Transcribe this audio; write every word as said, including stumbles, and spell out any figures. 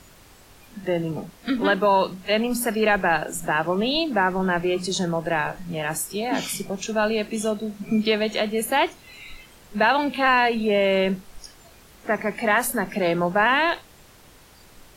denimu. Uh-huh. Lebo denim sa vyrába z bavlny. Bavlna, viete, že modrá nerastie, ak si počúvali epizódu deväť a desať. Bavlnka je taká krásna krémová,